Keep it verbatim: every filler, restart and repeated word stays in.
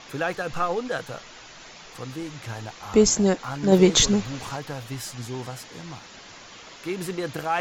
Vielleicht ein paar Hunderter. Von wegen keine Ahnung. Pесня на вечно. Buchhalter wissen sowas immer. Geben Sie mir drei